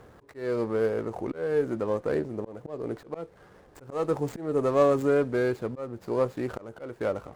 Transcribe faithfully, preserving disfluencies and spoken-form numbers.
בוקר וכולי, זה דבר טעים, זה דבר נחמד, עונג שבת. צריך לדעת איך עושים את הדבר הזה בשבת בצורה שהיא חלקה לפי ההלכה.